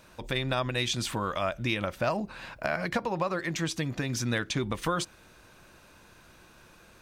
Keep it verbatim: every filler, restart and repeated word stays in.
of Fame nominations for uh, the N F L. Uh, a couple of other interesting things in there, too. But first,